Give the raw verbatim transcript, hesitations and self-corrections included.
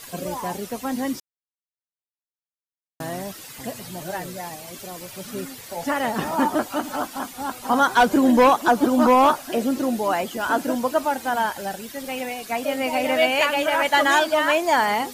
Rita, Rita quants anys? És molt gran ja, eh? Trobo que sí. Sara! Home, el trombó, el trombó és un trombó, eh, això. El trombó que porta la, la Rita és gairebé, gairebé, gairebé, gairebé tan alt com ella, eh?